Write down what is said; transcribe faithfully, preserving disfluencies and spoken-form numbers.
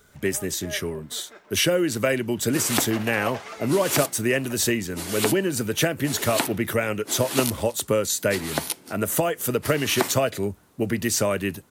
Business Insurance. The show is available to listen to now and right up to the end of the season, when the winners of the Champions Cup will be crowned at Tottenham Hotspur Stadium and the fight for the Premiership title will be decided